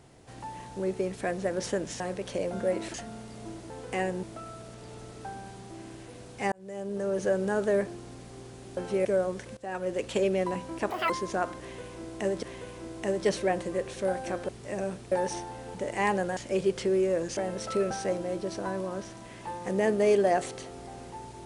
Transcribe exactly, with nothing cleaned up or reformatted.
We've been friends ever since I became great. And, and then there was another girl family that came in a couple of houses up, and they, and they just rented it for a couple of uh, years. Ann and us, eighty-two years, friends too, the same age as I was. And then they left,